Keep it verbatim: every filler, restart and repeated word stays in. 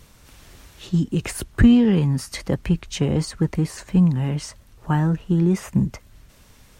He experienced the pictures with his fingers while he listened.